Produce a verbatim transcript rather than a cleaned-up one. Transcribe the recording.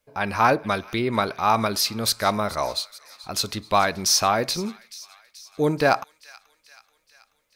ein halb mal b mal a mal Sinus Gamma raus. Also die beiden Seiten und der